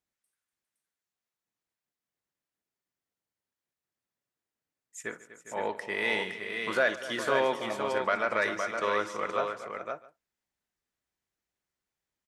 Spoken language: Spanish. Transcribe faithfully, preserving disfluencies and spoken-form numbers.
Sí, ok. O sea, él quiso como conservar la raíz y todo eso, ¿verdad? ¿Verdad?